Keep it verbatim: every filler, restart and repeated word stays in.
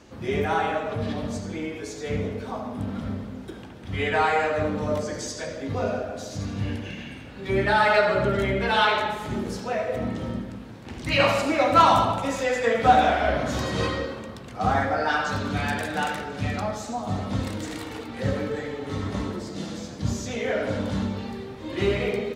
Did I ever once believe this day would come? Did I ever once expect the worst? Did I ever dream that I could feel this way? Dios mío, no! This is the first! I'm a Latin man and Latin men are smart. Everything we do is sincere.